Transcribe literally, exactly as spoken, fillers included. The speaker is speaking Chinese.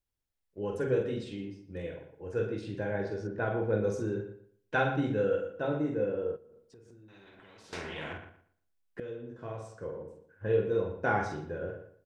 我这个地区没有，我这个地区大概就是大部分都是当地的当地的就是水啊，跟 Costco，还有这种大型的。